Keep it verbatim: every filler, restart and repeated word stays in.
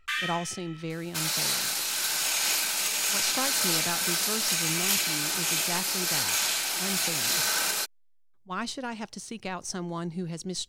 It all seemed very unfair. What strikes me about these verses in Matthew is exactly that, unfairness. Why should I have to seek out someone who has mis-